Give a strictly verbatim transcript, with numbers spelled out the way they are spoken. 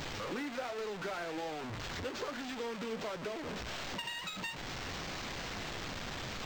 Leave that little guy alone. What the fuck are you gonna do if I don't?